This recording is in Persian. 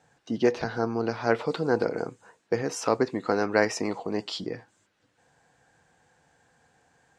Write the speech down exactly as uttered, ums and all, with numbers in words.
دیگه تحمل حرفاتو ندارم. بهت ثابت میکنم رئیس این خونه کیه.